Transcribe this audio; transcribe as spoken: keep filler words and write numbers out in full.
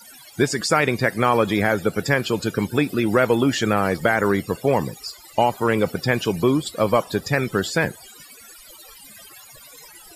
This exciting technology has the potential to completely revolutionize battery performance, offering a potential boost of up to ten percent.